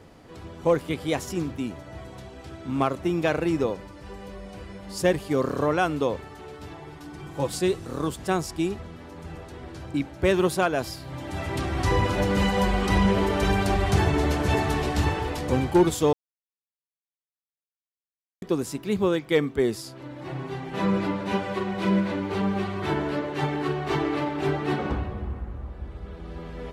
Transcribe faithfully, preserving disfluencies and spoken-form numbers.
Jorge Giacinti, Martín Garrido, Sergio Rolando, José Rustansky y Pedro Salas. Concurso de ciclismo del Kempes.